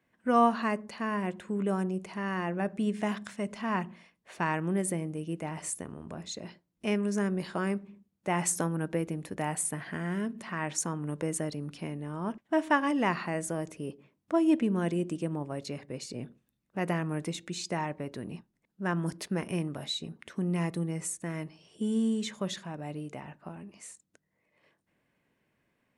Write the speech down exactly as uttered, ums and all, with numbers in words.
راحت تر، طولانی تر و بیوقفه تر فرمون زندگی دستمون باشه. امروز هم میخوایم دستامون رو بدیم تو دست هم، ترسامون رو بذاریم کنار و فقط لحظاتی با یه بیماری دیگه مواجه بشیم و در موردش بیشتر بدونیم و مطمئن باشیم تو ندونستن هیچ خوشخبری در کار نیست.